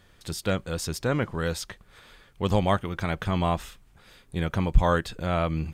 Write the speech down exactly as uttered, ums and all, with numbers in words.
system, a systemic risk where the whole market would kind of come off, you know, come apart. Um,